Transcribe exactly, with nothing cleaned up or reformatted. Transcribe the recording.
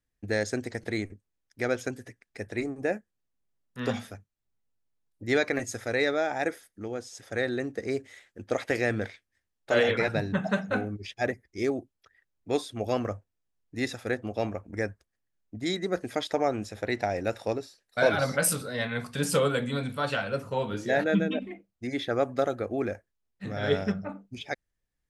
ده سانت كاترين. جبل سانت كاترين ده امم. تحفة. دي بقى كانت سفرية بقى، عارف اللي هو السفرية اللي انت ايه، انت رحت غامر، طالع ايوه. جبل بقى ومش عارف ايه و... بص مغامرة. دي سفرية مغامرة بجد. دي دي ما تنفعش طبعا سفرية عائلات خالص انا خالص. بحس يعني، انا كنت لسه اقول لك دي ما تنفعش عائلات خالص لا يعني. لا لا لا، دي شباب درجة أولى. ما ايوه. مش حاجة.